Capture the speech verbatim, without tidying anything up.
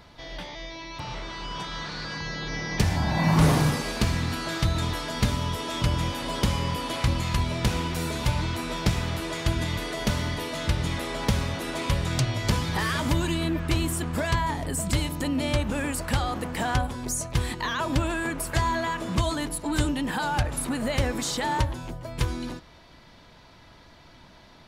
If the neighbors called the cops, our words fly like bullets, wounding hearts with every shot.